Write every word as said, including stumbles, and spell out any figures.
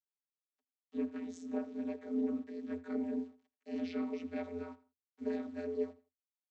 Le président de la communauté de communes est Georges Bernard, maire d'Amiens.